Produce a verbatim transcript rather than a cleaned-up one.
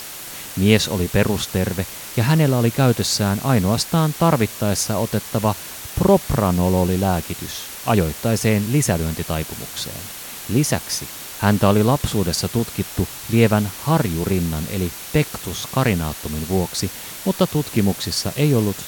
Mies oli perusterve ja hänellä oli käytössään ainoastaan tarvittaessa otettava propranololilääkitys ajoittaiseen lisälyöntitaipumukseen. Lisäksi häntä oli lapsuudessa tutkittu lievän harjurinnan eli pectus carinatumin vuoksi, mutta tutkimuksissa ei ollut